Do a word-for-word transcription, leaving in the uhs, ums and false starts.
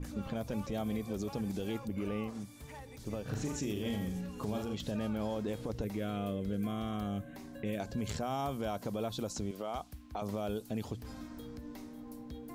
מבחינת הנטייה המינית והזהות המגדרית בגילאים כבר יחסית צעירים. כמובן זה משתנה מאוד איפה אתה גר ומה התמיכה והקבלה של הסביבה, אבל אני חושב